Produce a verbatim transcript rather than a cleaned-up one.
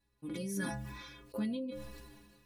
Uliza, kwa nini